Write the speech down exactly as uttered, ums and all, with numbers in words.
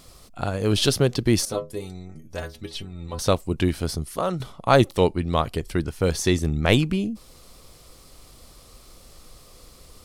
Uh, it was just meant to be something that Mitch and myself would do for some fun. I thought we might get through the first season, maybe.